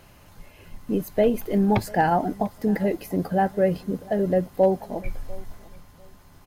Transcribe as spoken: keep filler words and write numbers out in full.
He is based in Moscow and often coaches in collaboration with Oleg Volkov.